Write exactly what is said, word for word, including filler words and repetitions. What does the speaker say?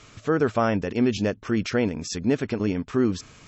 Further find that ImageNet pre-training significantly improves